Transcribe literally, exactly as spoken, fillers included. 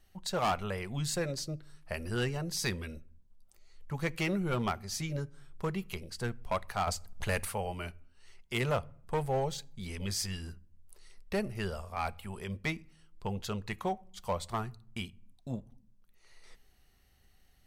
Tilrettelagde udsendelsen, han hedder Jan Simmen. Du kan genhøre magasinet på de gængste podcast-platforme eller på vores hjemmeside. Den hedder radio m b punktum d k skråstreg e u.